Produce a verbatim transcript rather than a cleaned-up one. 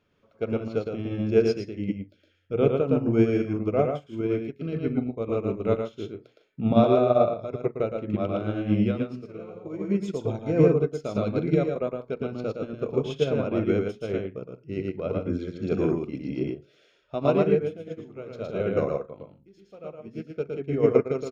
करना चाहते हैं, जैसे कि रतन हुए, रुद्राक्ष हुए, कितने भी मुख वाला रुद्राक्ष, माला, हर प्रकार की मालाएं, यंत्र, कोई भी सौभाग्यवर्धक सामग्री आप प्राप्त करना चाहते हैं तो अवश्य हमारी वेबसाइट पर एक बार विजिट जरूर कीजिए। हमारी वेबसाइट शुक्राचार्य डॉट कॉम, इस पर आप विजिट करके भी ऑर्डर कर